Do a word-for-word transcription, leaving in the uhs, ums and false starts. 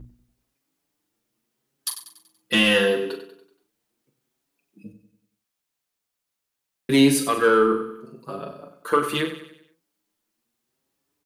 And cities under uh, curfew